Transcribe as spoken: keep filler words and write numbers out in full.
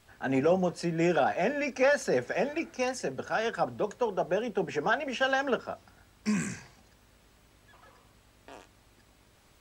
אני לא מוציא לירה, אין לי כסף, אין לי כסף. בחייך, דוקטור, דבר איתו, בשביל מה אני משלם לך?